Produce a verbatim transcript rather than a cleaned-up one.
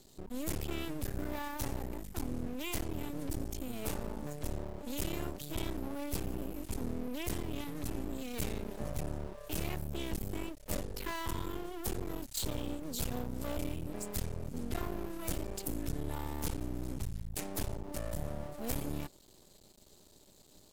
You can cry a million tears, you can wait a million years. If you think the time will change your ways, don't wait too long. When you